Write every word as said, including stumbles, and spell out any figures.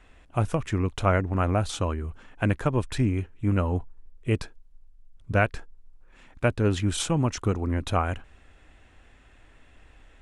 I thought you looked tired when I last saw you, and a cup of tea, you know, it... that... that does you so much good when you're tired.